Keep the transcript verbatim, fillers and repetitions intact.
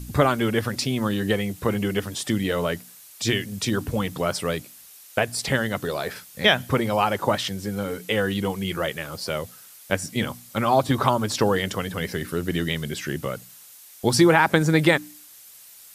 put onto a different team or you're getting put into a different studio, like to to your point, Bless, like that's tearing up your life and yeah. putting a lot of questions in the air you don't need right now. So that's, you know, an all too common story in twenty twenty-three for the video game industry, but we'll see what happens. And again,